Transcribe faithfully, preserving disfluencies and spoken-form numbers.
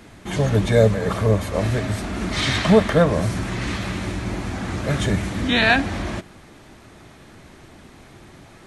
Trying to jam it across. I think it's, she's quite clever, isn't she? Yeah.